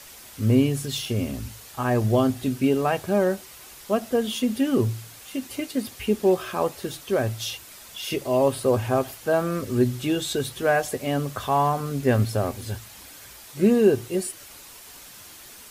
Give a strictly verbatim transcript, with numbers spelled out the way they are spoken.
Miss Shin. I want to be like her. What does she do? She teaches people how to stretch. She also helps them reduce stress and calm themselves. Good. It's